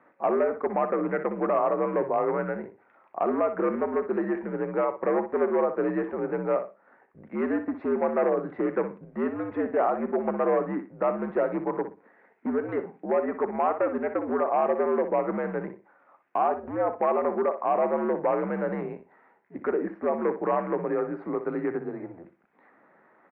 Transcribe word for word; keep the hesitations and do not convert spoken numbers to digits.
అల్లా యొక్క మాట వినటం కూడా ఆరాధనలో భాగమేనని అల్లా గ్రంథంలో తెలియజేసిన విధంగా, ప్రవక్తల ద్వారా తెలియజేసిన విధంగా ఏదైతే చేయమన్నారో అది చేయటం, దేని నుంచి అయితే ఆగిపోమన్నారో అది దాని నుంచి ఆగిపోవటం, ఇవన్నీ వారి యొక్క మాట వినటం కూడా ఆరాధనలో భాగమేనని, ఆజ్ఞా పాలన కూడా ఆరాధనలో భాగమేనని ఇక్కడ ఇస్లాంలో, ఖురాన్లో మరియు హదీసుల్లో తెలియజేయడం జరిగింది.